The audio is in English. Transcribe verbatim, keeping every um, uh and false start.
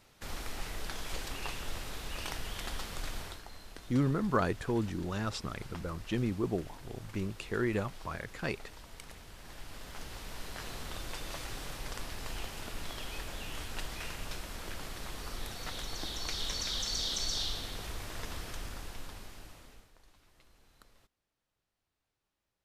You remember I told you last night about Jimmy Wibblewobble being carried up by a kite.